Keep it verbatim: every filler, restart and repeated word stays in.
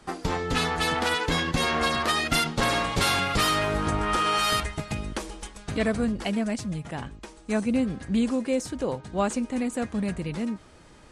여러분 안녕하십니까? 여기는 미국의 수도 워싱턴에서 보내드리는